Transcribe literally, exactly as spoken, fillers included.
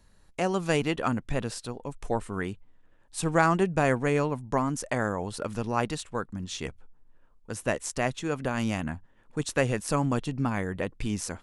Elevated on a pedestal of porphyry, surrounded by a rail of bronze arrows of the lightest workmanship, was that statue of Diana which they had so much admired at Pisa.